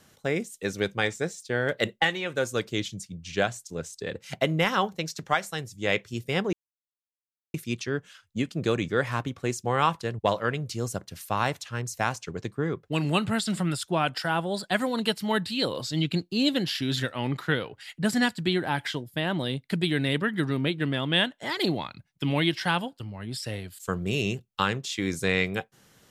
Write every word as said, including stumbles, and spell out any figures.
place is with my sister in any of those locations he just listed. And now, thanks to Priceline's V I P family feature, you can go to your happy place more often while earning deals up to five times faster with a group. When one person from the squad travels, everyone gets more deals, and you can even choose your own crew. It doesn't have to be your actual family. It could be your neighbor, your roommate, your mailman, anyone. The more you travel, the more you save. For me, I'm choosing